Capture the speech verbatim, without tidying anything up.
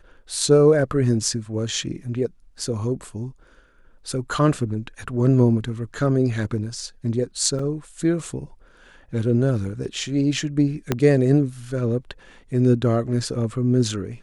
So apprehensive was she, and yet so hopeful, so confident at one moment of her coming happiness, and yet so fearful at another that she should be again enveloped in the darkness of her misery.